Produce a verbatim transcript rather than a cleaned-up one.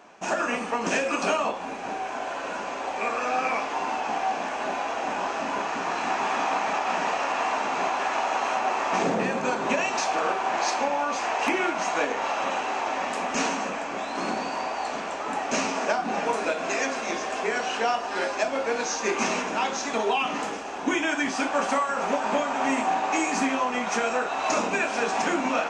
Turning from head to toe. And the gangster scores huge there. That was one of the nastiest cast shots you're ever going to see. I've seen a lot. We knew these superstars weren't going to be easy on each other, but this is too much.